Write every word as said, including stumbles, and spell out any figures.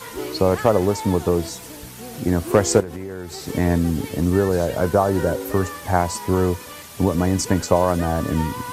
So I try to listen with those, you know, fresh set of ears, and, and really I, I value that first pass through and what my instincts are on that. And